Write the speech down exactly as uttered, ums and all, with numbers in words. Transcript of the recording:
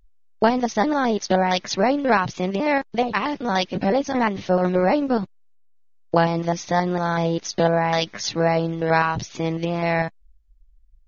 When the sunlight strikes raindrops in the air, they act like a prism and form a rainbow. When the sunlight strikes raindrops in the air,